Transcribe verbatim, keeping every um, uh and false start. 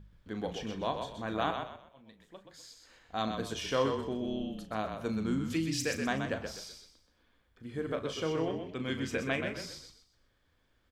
been watching a lot. My lab on Netflix. Um, there's a show called uh, The Movies That Made Us. Have you heard about the show at all? The Movies That Made Us?